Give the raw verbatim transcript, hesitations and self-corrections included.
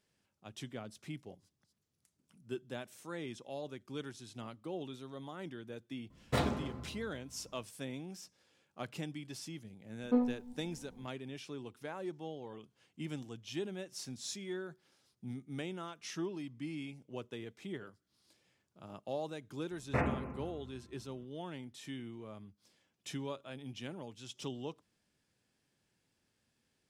uh, to God's people. That, that phrase, all that glitters is not gold, is a reminder that the, that the appearance of things uh, can be deceiving, and that, that things that might initially look valuable or even legitimate, sincere, m- may not truly be what they appear. Uh, all that glitters is not gold is, is a warning to, um, to uh, in general, just to look